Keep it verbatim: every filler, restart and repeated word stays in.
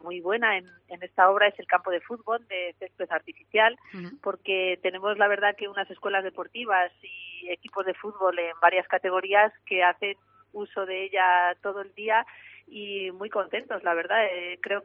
muy buena en, en esta obra es el campo de fútbol de césped artificial, uh-huh. porque tenemos la verdad que unas escuelas deportivas y equipos de fútbol en varias categorías que hacen uso de ella todo el día y muy contentos, la verdad. Eh, creo